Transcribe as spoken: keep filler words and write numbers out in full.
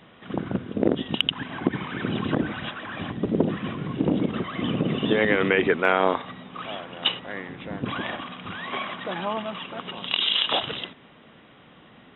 You ain't gonna make it now. Oh, no. I ain't even trying. What the hell am I stuck on?